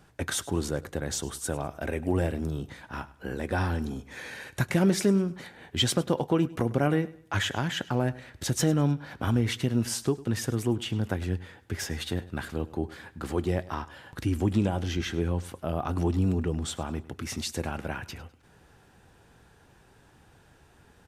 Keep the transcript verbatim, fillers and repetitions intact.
exkurze, které jsou zcela regulérní a legální. Tak já myslím, že jsme to okolí probrali až až, ale přece jenom máme ještě jeden vstup, než se rozloučíme, takže bych se ještě na chvilku k vodě a k té vodní nádrži Švihov a k vodnímu domu s vámi po písničce rád vrátil.